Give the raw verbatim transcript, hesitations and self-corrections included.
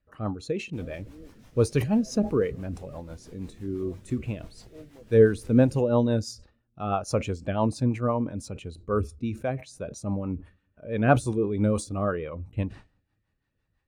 conversation today was to kind of separate mental illness into two camps. There's the mental illness uh, such as Down syndrome and such as birth defects that someone in absolutely no scenario can